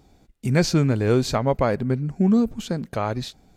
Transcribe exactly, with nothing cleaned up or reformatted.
Indersiden er lavet i samarbejde med den hundrede procent gratis